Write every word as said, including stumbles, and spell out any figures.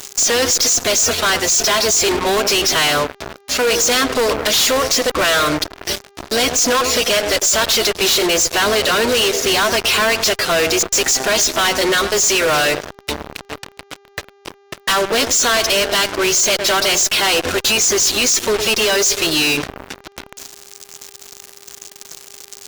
serves to specify the status in more detail. For example, a short to the ground. Let's not forget that such a division is valid only if the other character code is expressed by the number zero. Our website airbag reset dot S K produces useful videos for you.